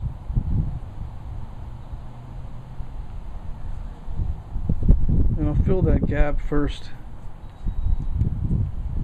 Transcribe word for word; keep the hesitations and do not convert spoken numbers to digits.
And I'll fill that gap first.